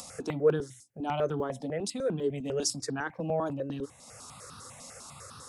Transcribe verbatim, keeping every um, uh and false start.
that they would have not otherwise been into, and maybe they listened to Macklemore and then they